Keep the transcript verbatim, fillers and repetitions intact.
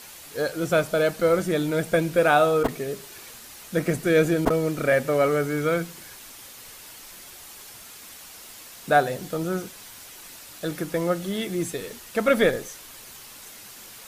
Eh, o sea, estaría peor si él no está enterado de que, de que estoy haciendo un reto o algo así, ¿sabes? Dale, entonces el que tengo aquí dice, ¿qué prefieres?